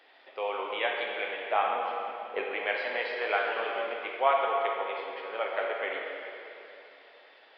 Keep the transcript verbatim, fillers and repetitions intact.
metodología que implementamos el primer semestre del año dos mil veinticuatro, que por instrucción del alcalde Perín